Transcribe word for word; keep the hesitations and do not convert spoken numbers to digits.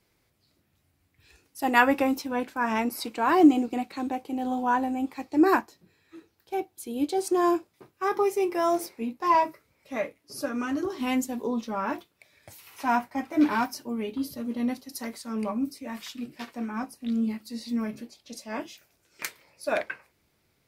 So now we're going to wait for our hands to dry, and then we're going to come back in a little while and then cut them out. Okay, see you just now. Hi boys and girls, we're back. Okay, so my little hands have all dried. So I've cut them out already, so we don't have to take so long to actually cut them out, and you have to just wait for it to attach. So